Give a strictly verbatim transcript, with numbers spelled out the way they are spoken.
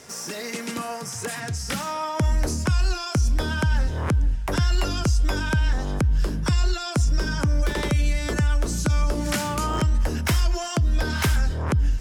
Same old sad songs. I lost my, I lost my, I lost my way, and I was so wrong. I want my,